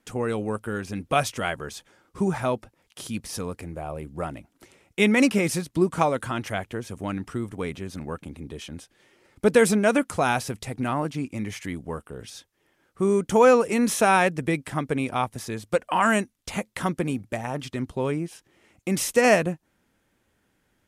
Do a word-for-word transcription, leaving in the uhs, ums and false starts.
janitorial workers, and bus drivers who help keep Silicon Valley running. In many cases, blue-collar contractors have won improved wages and working conditions. But there's another class of technology industry workers who toil inside the big company offices but aren't tech company badged employees. Instead,